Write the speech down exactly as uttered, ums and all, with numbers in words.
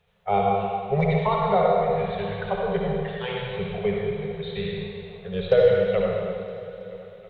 Um, when we talk about quizzes, there's a couple different kinds of quizzes that we're seeing, and there's several, several